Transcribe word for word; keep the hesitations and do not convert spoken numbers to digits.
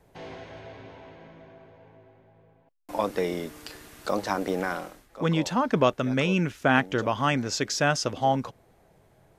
When you talk about the main factor behind the success of Hong Kong,